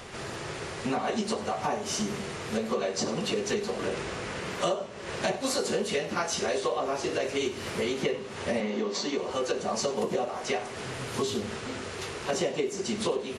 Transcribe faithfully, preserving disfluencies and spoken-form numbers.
哪一种的爱心能够来成全这种人？而哎，不是成全他起来说啊，他现在可以每一天哎有吃有喝，正常生活，不要打架，不是，他现在可以自己做一